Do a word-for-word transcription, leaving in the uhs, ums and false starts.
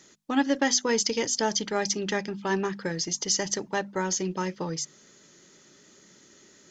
One of the best ways to get started writing Dragonfly macros is to set up web browsing by voice.